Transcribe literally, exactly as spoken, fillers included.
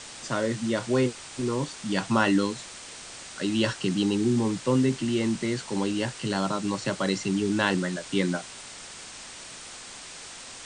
¿sabes? Días buenos, días malos. Hay días que vienen un montón de clientes, como hay días que la verdad no se aparece ni un alma en la tienda.